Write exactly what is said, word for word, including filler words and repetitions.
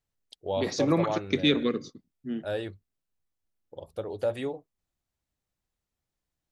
بيحسب واختار لهم ماتشات طبعا كتير آه، برضه. مم. ايوه، واختار اوتافيو.